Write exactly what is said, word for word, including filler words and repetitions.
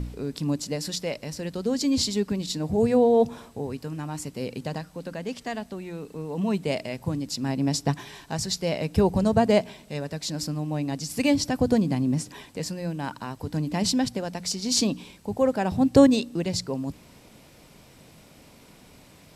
気持ちで、そしてそれと同時に四十九日の法要を営ませていただくことができたらという思いで今日参りました。そして今日この場で私のその思いが実現したことになります。でそのようなことに対しまして私自身心から本当に嬉しく思って